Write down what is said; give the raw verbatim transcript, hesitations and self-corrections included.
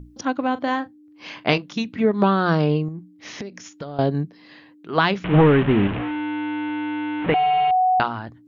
talk about that. And keep your mind fixed on life worthy. Thank God.